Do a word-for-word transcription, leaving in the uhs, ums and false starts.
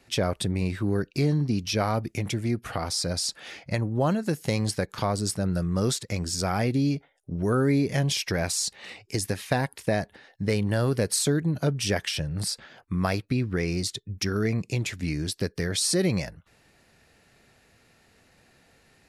reach out to me who are in the job interview process, and one of the things that causes them the most anxiety, worry, and stress is the fact that they know that certain objections might be raised during interviews that they're sitting in.